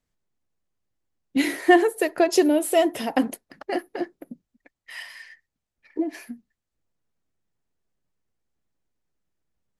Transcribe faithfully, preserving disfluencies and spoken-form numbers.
Você continua sentado.